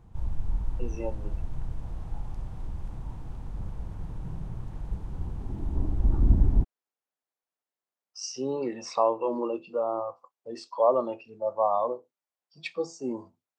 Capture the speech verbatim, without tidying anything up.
Resenha dele. Sim, ele salva o moleque da, da escola, né, que ele dava aula. Que tipo assim.